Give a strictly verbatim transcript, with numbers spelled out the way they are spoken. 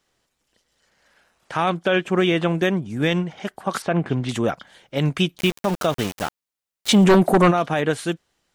다음 달 초로 예정된 유엔 핵 확산 금지 조약 엔피티 평가회의가 신종 코로나 바이러스